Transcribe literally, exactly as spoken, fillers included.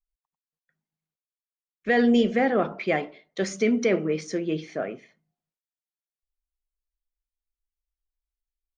Fel nifer o apiau, does dim dewis o ieithoedd.